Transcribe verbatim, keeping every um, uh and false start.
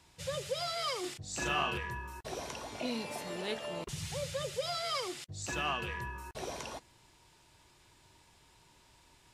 It's a solid. It's liquid. It's a solid.